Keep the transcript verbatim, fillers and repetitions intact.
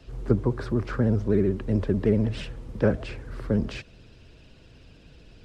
The books were translated into Danish, Dutch, French,